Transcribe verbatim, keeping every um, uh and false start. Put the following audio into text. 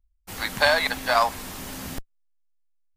Prepare yourself.